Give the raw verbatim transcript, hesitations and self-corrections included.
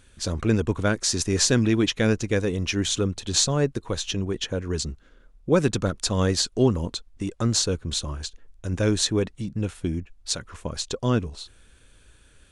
Example in the book of Acts is the assembly which gathered together in Jerusalem to decide the question which had arisen, whether to baptize or not the uncircumcised and those who had eaten of food sacrificed to idols.